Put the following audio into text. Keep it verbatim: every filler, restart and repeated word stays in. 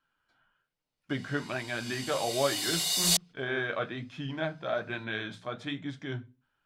bekymringer ligger over i østen, øh, og det er Kina, der er den øh, strategiske